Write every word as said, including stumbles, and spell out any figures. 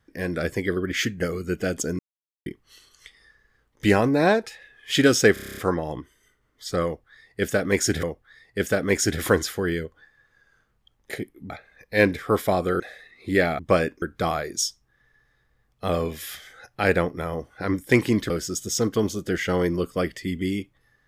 And I think everybody should know that that's in the movie. Beyond that, she does save her mom. So if that makes it, if that makes a difference for you. And her father, yeah, but dies of, I don't know. I'm thinking tuberculosis. The symptoms that they're showing look like T B.